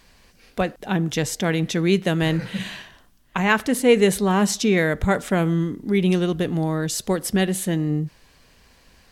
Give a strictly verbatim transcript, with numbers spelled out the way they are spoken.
but I'm just starting to read them. And I have to say this last year, apart from reading a little bit more sports medicine,